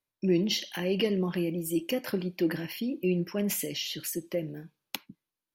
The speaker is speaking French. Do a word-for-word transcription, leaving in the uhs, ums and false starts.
Munch a également réalisé quatre lithographies et une pointe sèche sur ce thème.